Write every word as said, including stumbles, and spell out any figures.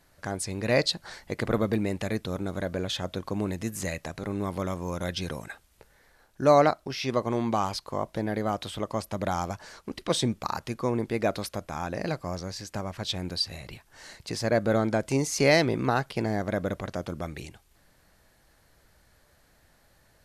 in Grecia e che probabilmente al ritorno avrebbe lasciato il comune di Zeta per un nuovo lavoro a Girona. Lola usciva con un basco appena arrivato sulla Costa Brava, un tipo simpatico, un impiegato statale, e la cosa si stava facendo seria. Ci sarebbero andati insieme in macchina e avrebbero portato il bambino.